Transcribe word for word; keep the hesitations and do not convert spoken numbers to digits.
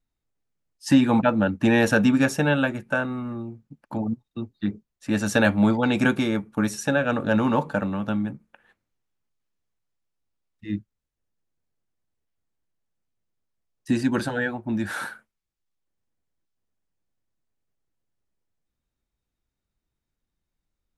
Sí, con Batman. Tiene esa típica escena en la que están como... Sí, sí, esa escena es muy buena y creo que por esa escena ganó, ganó un Oscar, ¿no? También. Sí, sí, sí, por eso me había confundido.